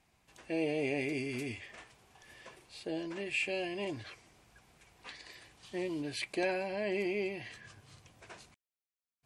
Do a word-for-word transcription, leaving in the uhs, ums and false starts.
Hey, hey, hey, sun is shining in the sky.